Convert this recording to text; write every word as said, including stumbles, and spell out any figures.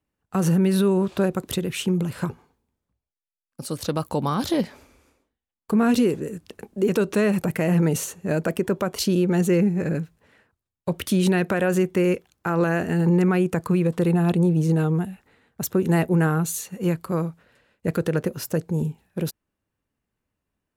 A z hmyzu to je pak především blecha. A co třeba komáři? Komáři, je to, to je také hmyz. Taky to patří mezi obtížné parazity, ale nemají takový veterinární význam, aspoň ne u nás, jako, jako tyhle ty ostatní rostliny.